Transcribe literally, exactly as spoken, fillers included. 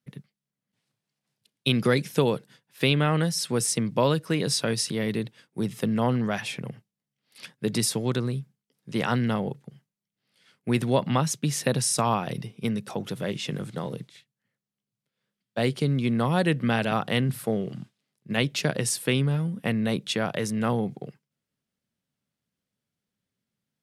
In Greek thought, femaleness was symbolically associated with the non-rational, the disorderly, the unknowable, with what must be set aside in the cultivation of knowledge. Bacon united matter and form, nature as female and nature as knowable.